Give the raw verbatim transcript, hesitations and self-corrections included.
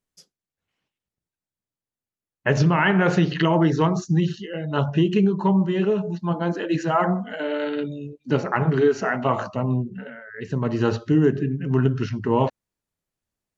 Ja, zum einen, dass ich, glaube ich, sonst nicht äh, nach Peking gekommen wäre, muss man ganz ehrlich sagen. Ähm, das andere ist einfach dann, äh, ich sag mal, dieser Spirit im, im olympischen Dorf.